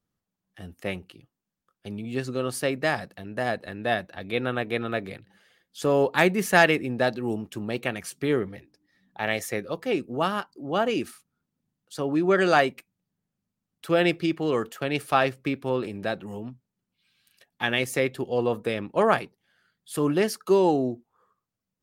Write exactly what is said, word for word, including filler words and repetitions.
and thank you. And you're just going to say that and that and that again and again and again. So I decided in that room to make an experiment. And I said, okay, what, what if? So we were like twenty people or twenty-five people in that room. And I say to all of them, all right, so let's go